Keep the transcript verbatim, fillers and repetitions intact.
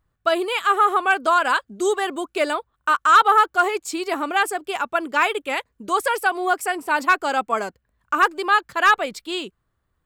पहिने अहाँ हमर दौरा दू बेर बुक कयलहुँ आ आब अहाँ कहैत छी जे हमरासभकेँ अपन गाइडकेँ दोसर समूहक सङ्ग साझा करय पड़त। अहाँक दिमाग खराब अछि की?